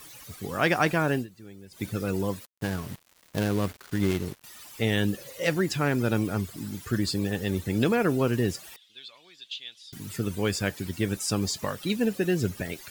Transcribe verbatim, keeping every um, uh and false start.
before. I, I got into doing this because I love sound and I love creating. And every time that I'm, I'm producing anything, no matter what it is, there's always a chance for the voice actor to give it some spark, even if it is a bank